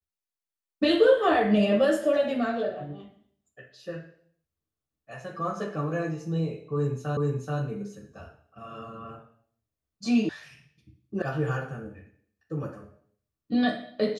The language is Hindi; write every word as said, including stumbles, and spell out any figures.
बिल्कुल हार्ड नहीं है, बस थोड़ा दिमाग लगाना है। अच्छा, ऐसा कौन-सा कमरा है जिसमें कोई इंसान कोई इंसान नहीं घुस सकता? अ, जी। काफ़ी हार्ड था मेरे लिए। तुम बताओ। न